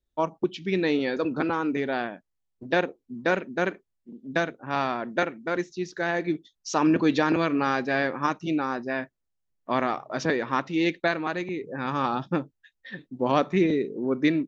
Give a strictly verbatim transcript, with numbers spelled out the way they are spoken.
और कुछ भी नहीं है, एकदम घना अंधेरा है। डर डर डर डर, हाँ डर डर इस चीज का है कि सामने कोई जानवर ना आ जाए, हाथी ना आ जाए। और ऐसे हाथी एक पैर मारेगी, हाँ हाँ बहुत ही वो दिन